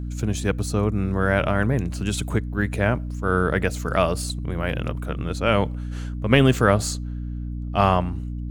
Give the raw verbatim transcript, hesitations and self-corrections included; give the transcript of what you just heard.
finish the episode, and we're at Iron Maiden. So just a quick recap for, I guess for us, we might end up cutting this out, but mainly for us. Um,